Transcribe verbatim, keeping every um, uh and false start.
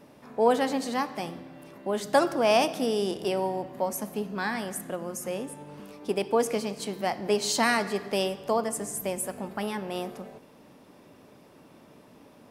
Hoje a gente já tem. Hoje, tanto é que eu posso afirmar isso para vocês, que depois que a gente deixar de ter toda essa assistência, acompanhamento,